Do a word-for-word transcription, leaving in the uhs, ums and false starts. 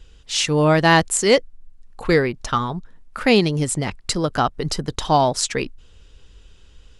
"Sure that's it?" queried Tom, craning his neck to look up into the tall, straight